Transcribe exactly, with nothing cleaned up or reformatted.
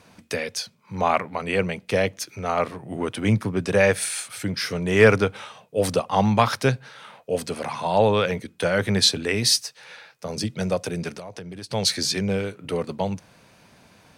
tijd. Maar wanneer men kijkt naar hoe het winkelbedrijf functioneerde, of de ambachten, of de verhalen en getuigenissen leest, dan ziet men dat er inderdaad in middenstandsgezinnen door de band